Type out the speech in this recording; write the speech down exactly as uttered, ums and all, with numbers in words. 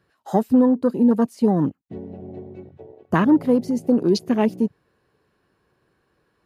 Hoffnung durch Innovation. Darmkrebs ist in Österreich die